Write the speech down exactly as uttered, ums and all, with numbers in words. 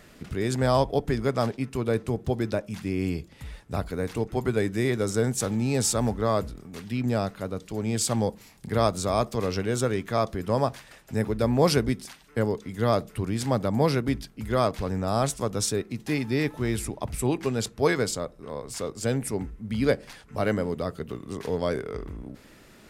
i prezime, a opet gledam i to da je to pobjeda ideje. Dakle, da je to pobjeda ideje, da Zenica nije samo grad dimnjaka, da to nije samo grad zatvora, željezare i kape doma, nego da može biti evo i grad turizma, da može biti i grad planinarstva, da se i te ideje koje su apsolutno nespojive sa, sa Zenicom bile, barem evo dakle ovaj